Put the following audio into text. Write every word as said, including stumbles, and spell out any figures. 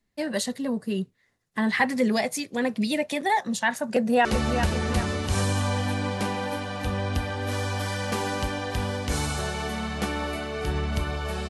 بيبقى شكل اوكي. انا لحد دلوقتي وانا كبيره كده مش عارفه بجد هي بجد هي